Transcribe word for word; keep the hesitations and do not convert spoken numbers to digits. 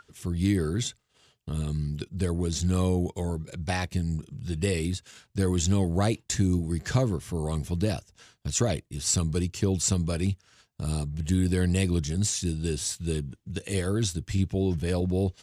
for years. Um, there was no, or back in the days, there was no right to recover for wrongful death. That's right. If somebody killed somebody uh, due to their negligence, this the the heirs, the people available